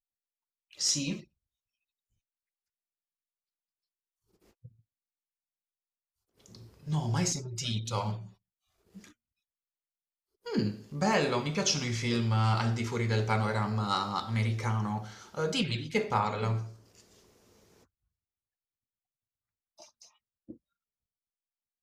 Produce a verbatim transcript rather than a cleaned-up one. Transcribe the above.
Sì, no, mai sentito. Mm, bello, mi piacciono i film al di fuori del panorama americano. Eh, dimmi di che parla.